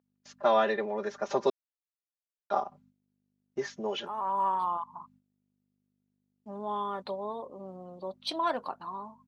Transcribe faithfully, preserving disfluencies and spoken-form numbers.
使われるものですか？外か。Yes、No じゃん。ああ。まあ、どう、うん、どっちもあるかな。